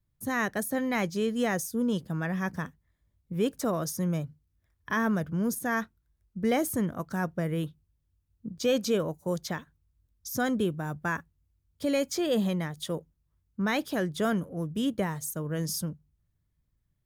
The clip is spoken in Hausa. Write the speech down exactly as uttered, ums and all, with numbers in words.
a ƙasar Najeriya su ne kamar haka: Victor Osimhen, Ahmed Musa, Blessing Okagbare, J J Okocha, Sunday Baba, Kelechi Iheanacho, Michael John Obi da sauransu.